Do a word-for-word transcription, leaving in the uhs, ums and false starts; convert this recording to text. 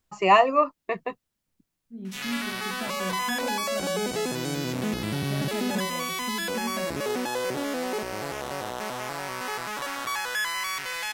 hace algo. Sí, sí, porque está pensado de otra manera. Se hace algo distinto.